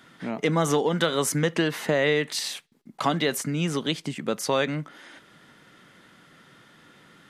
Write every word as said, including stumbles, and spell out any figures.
Ja. Immer so unteres Mittelfeld, konnte jetzt nie so richtig überzeugen.